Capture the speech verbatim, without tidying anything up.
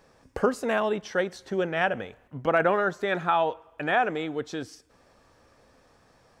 Personality traits to anatomy. But I don't understand how anatomy, which is